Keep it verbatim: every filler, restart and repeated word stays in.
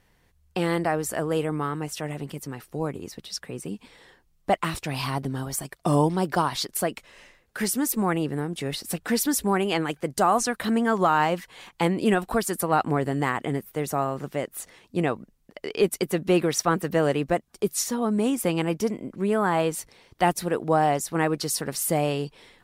And I was a later mom. I started having kids in my forties, which is crazy. But after I had them, I was like, oh my gosh, it's like Christmas morning, even though I'm Jewish, it's like Christmas morning and like the dolls are coming alive. And, you know, of course, it's a lot more than that. And it's, there's all of its, you know, it's it's a big responsibility, but it's so amazing. And I didn't realize that's what it was when I would just sort of say,